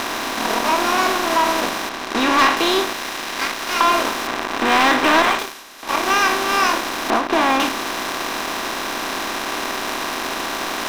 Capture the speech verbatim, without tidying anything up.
You happy? Yeah, good? Okay.